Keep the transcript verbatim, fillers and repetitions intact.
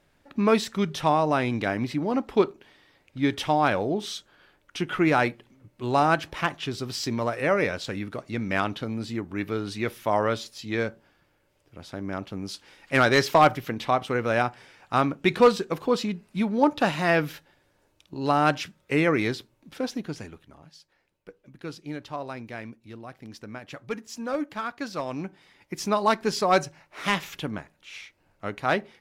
Most good tile laying games, you want to put your tiles to create large patches of a similar area. So you've got your mountains, your rivers, your forests, your... Did I say mountains? Anyway, there's five different types, whatever they are. Um, because, of course, you you want to have large areas, firstly because they look nice, but because in a tile laying game, you like things to match up. But it's no Carcassonne. It's not like the sides have to match, okay?